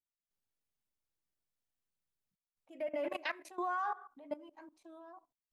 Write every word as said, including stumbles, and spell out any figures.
Thì đến đấy mình ăn trưa, đến đấy mình ăn trưa.